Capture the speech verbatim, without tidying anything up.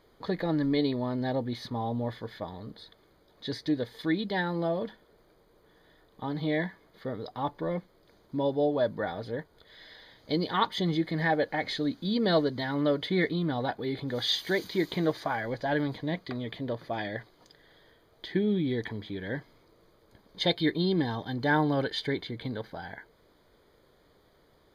click on the mini one. That'll be small, more for phones. Just do the free download on here for the Opera mobile web browser. In the options, you can have it actually email the download to your email. That way you can go straight to your Kindle Fire without even connecting your Kindle Fire to your computer. Check your email and download it straight to your Kindle Fire.